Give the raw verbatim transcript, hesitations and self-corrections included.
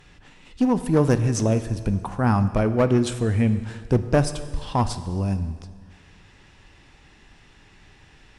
He will feel that his life has been crowned by what is for him the best possible end.